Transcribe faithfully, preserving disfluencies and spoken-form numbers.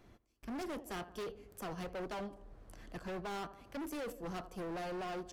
咁呢個集結就係暴動。嗱，佢話咁只要符合條例內